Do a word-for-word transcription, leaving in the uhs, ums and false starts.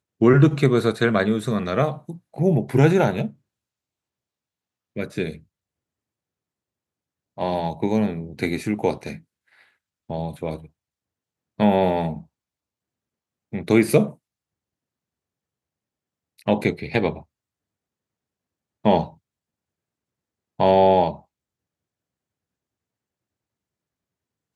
월드컵에서 제일 많이 우승한 나라? 어, 그거 뭐 브라질 아니야? 맞지? 어, 그거는 되게 쉬울 것 같아. 어, 좋아, 좋아. 어, 어, 음, 더 있어? 아, 오케이, 오케이. 해봐봐. 어, 어,